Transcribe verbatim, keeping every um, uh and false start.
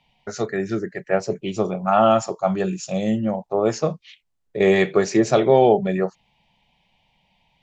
eso que dices de que te hace pisos de más o cambia el diseño o todo eso, eh, pues sí es algo medio